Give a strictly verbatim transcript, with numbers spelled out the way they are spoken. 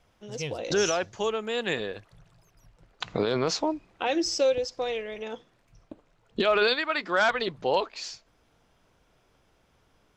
This place. Dude, I put them in it. Are they in this one? I'm so disappointed right now. Yo, did anybody grab any books?